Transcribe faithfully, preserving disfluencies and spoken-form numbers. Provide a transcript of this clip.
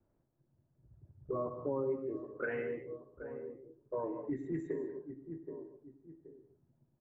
to avoid the spread of diseases.